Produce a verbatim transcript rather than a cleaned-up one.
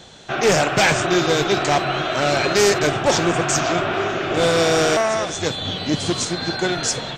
ايه بعث للكاب عليه البخل في الاكسجين يتفتش في الدكان المسكين.